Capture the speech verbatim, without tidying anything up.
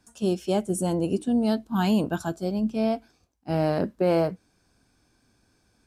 کیفیت زندگیتون میاد پایین، به خاطر اینکه به